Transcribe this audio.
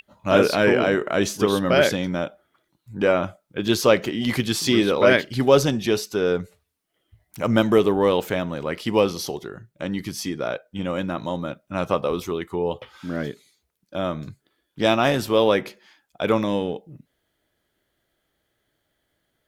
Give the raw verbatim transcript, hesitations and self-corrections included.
I, cool. I, I I still Respect. remember seeing that. Yeah, it just like you could just see Respect. that like he wasn't just a a member of the royal family, like he was a soldier, and you could see that, you know, in that moment, and I thought that was really cool. Right. Um. Yeah, and I as well. Like I don't know.